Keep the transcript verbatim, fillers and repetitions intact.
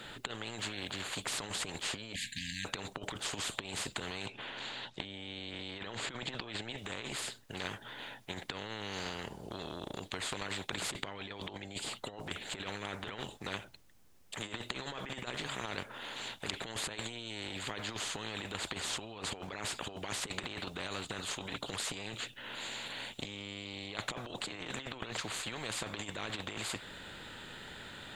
também de, de ficção científica, né? Tem um pouco de suspense também. E ele é um filme de dois mil e dez, né? Então o, o personagem principal ele é o Dominic Cobb, que ele é um ladrão, né? E ele tem uma habilidade rara. Ele consegue invadir o sonho ali das pessoas, roubar, roubar segredo delas, né, do subconsciente. E acabou que ele, durante o filme, essa habilidade dele se